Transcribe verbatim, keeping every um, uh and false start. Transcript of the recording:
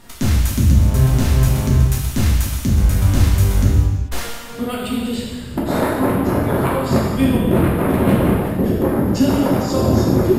But I can just, just, just, just, just, just, just,